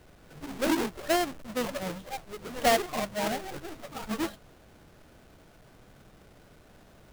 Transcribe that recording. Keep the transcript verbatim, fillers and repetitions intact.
quatre-vingts